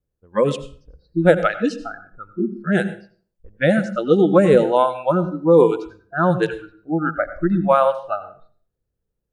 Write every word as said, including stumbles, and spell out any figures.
The Rose Princess, who had by this time become good friends, advanced a little way along one of the roads and found that it was bordered by pretty wild flowers.